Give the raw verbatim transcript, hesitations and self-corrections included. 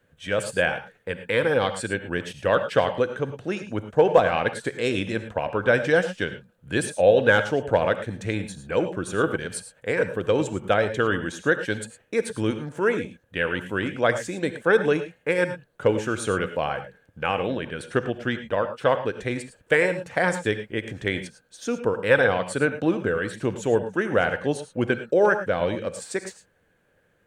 Just that, an antioxidant-rich dark chocolate complete with probiotics to aid in proper digestion. This all-natural product contains no preservatives, and for those with dietary restrictions, it's gluten-free, dairy-free, glycemic-friendly, and kosher certified. Not only does Triple Treat Dark Chocolate taste fantastic, it contains super antioxidant blueberries to absorb free radicals with an ORAC value of six